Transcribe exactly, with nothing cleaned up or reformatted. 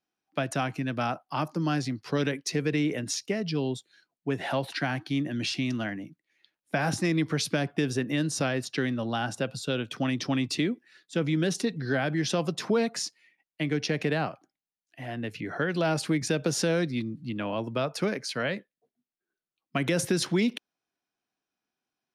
by talking about optimizing productivity and schedules with health tracking and machine learning. Fascinating perspectives and insights during the last episode of twenty twenty-two. So if you missed it, grab yourself a Twix and go check it out. And if you heard last week's episode, you, you know all about Twix, right? My guest this week